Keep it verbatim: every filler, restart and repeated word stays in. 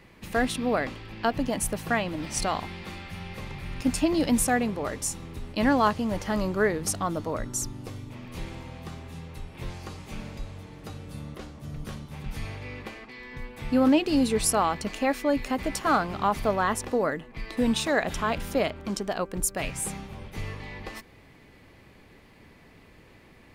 First board, up against the frame in the stall. Continue inserting boards, interlocking the tongue and grooves on the boards. You will need to use your saw to carefully cut the tongue off the last board to ensure a tight fit into the open space.